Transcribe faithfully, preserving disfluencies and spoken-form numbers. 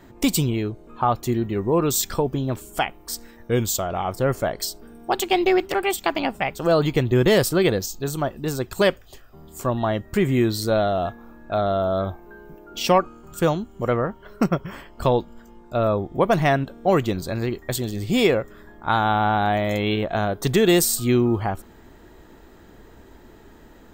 teaching you how to do the rotoscoping effects inside After Effects. What you can do with rotoscoping effects? Well, you can do this. Look at this. This is my this is a clip from my previous uh, uh, short film, whatever, called uh, Weapon Hand Origins. And as you can see here, I uh, to do this you have